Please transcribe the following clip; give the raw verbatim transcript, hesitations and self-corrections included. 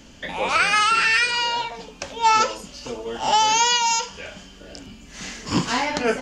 And close still, still working for you? Yeah. yeah. I haven't